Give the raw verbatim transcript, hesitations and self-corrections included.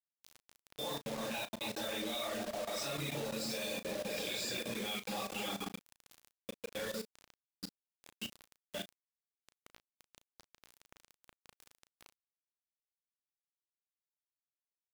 more and more have in that regard. Some people have said that just simply I'm not young. There's